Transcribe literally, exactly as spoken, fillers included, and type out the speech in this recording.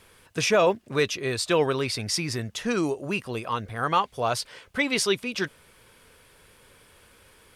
The show, which is still releasing season two weekly on Paramount Plus, previously featured